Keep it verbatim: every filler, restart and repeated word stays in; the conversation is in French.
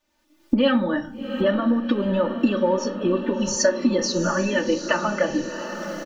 Néanmoins, Yamamoto ignore Hirose et autorise sa fille à se marier avec Tarakabe.